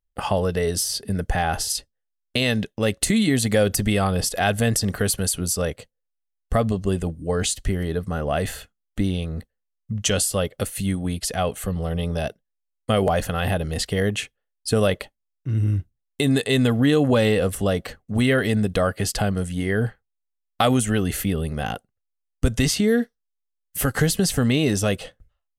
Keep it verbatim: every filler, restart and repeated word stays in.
holidays in the past. And like two years ago, to be honest, Advent and Christmas was like probably the worst period of my life, being just like a few weeks out from learning that my wife and I had a miscarriage. So like mm-hmm. in the, in the real way of like, we are in the darkest time of year, I was really feeling that. But this year for Christmas for me is like,